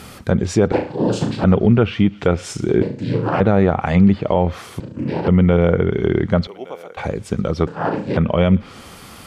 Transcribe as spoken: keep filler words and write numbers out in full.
dann ist ja ein Unterschied, dass die Provider ja eigentlich auf ganz Europa verteilt sind. Also in eurem